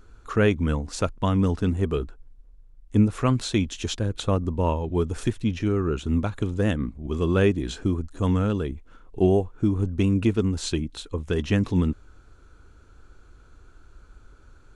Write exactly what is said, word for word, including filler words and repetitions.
Craig Mill sat by Milton Hibbard. In the front seats just outside the bar were the fifty jurors, and back of them were the ladies who had come early, or who had been given the seats of their gentlemen.